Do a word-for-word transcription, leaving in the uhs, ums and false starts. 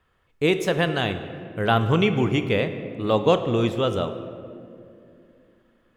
eight seven nine ৰান্ধনী বুঢ়ীকে লগত লৈ যোৱা যাওক